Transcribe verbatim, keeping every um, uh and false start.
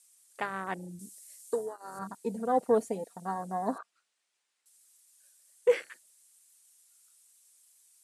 การ ตัว internal process ของเราเนาะ